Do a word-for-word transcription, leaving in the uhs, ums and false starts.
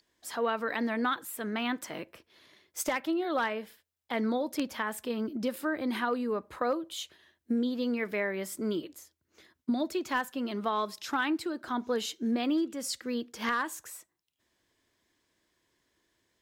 however, and they're not semantic. Stacking your life and multitasking differ in how you approach meeting your various needs. Multitasking involves trying to accomplish many discrete tasks